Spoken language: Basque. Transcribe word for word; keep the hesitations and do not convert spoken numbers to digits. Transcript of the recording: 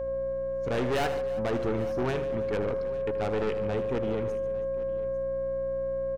Fraideak baitu egin zuen Mikelot, eta bere nahikerien